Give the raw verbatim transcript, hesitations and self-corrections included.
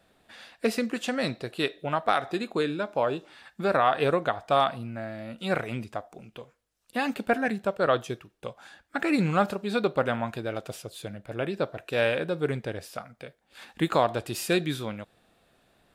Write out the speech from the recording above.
è semplicemente che una parte di quella poi verrà erogata in, in rendita, appunto. E anche per la Rita per oggi è tutto. Magari in un altro episodio parliamo anche della tassazione per la Rita, perché è davvero interessante. Ricordati, se hai bisogno